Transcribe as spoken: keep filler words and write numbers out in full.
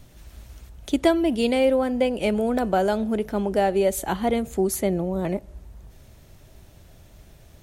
ކިތަންމެ ގިނައިރުވަންދެން އެ މޫނަ ބަލަން ހުރި ކަމުގައިވިޔަސް އަހަރެން ފޫސެއް ނުވާނެ